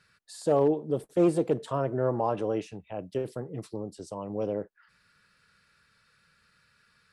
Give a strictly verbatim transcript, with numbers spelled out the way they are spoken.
So the phasic and tonic neuromodulation had different influences on whether